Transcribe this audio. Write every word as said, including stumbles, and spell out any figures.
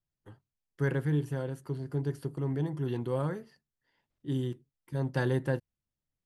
Puede referirse a varias cosas de contexto colombiano, incluyendo aves y cantaleta.